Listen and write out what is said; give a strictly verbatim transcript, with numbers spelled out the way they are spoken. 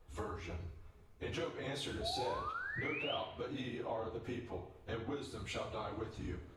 version. And Job answered and said, No doubt, but ye are the people, and wisdom shall die with you.